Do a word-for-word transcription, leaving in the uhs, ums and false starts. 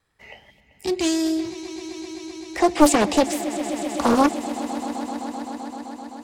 科普小 tips 哦。